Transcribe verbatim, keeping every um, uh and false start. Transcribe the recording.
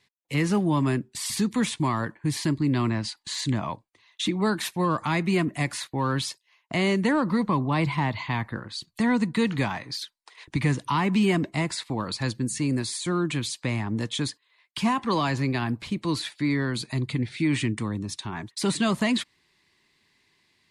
is a woman super smart who's simply known as Snow. She works for I B M X-Force, and they're a group of white hat hackers. They're the good guys because I B M X-Force has been seeing this surge of spam that's just capitalizing on people's fears and confusion during this time. So, Snow, thanks.